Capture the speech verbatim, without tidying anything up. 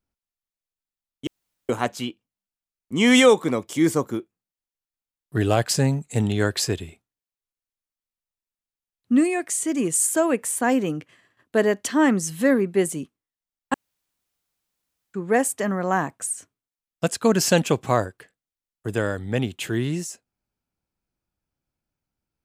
はち、ニューヨークの休息。Relaxing in New York City. New York City is so exciting, but at times very busy. To rest and relax. Let's go to Central Park, where there are many trees.